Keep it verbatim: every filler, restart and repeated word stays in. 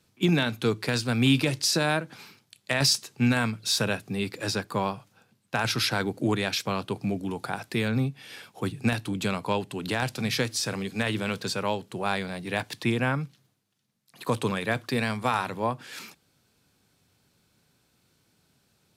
Innentől kezdve még egyszer ezt nem szeretnék ezek a társaságok, óriásvállalatok, mogulok átélni, hogy ne tudjanak autót gyártani, és egyszer mondjuk negyvenötezer autó álljon egy reptéren, egy katonai reptéren várva,